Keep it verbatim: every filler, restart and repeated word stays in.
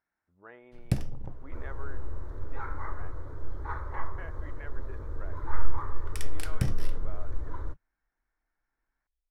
rainy. We never did practice. we never did practice. And you know, you think about it.